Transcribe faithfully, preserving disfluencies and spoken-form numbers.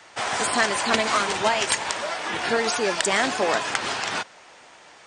This time it's coming on white, courtesy of Danforth.